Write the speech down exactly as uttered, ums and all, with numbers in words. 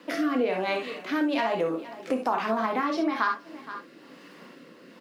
ค่ะเดี๋ยวยังไงถ้ามีอะไรเดี๋ยวติดต่อทางไลน์ได้ใช่ไหมคะ